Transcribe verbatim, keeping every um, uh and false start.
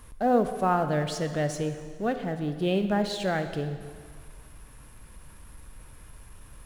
"Oh, father," said Bessie, "what have ye gained by striking?"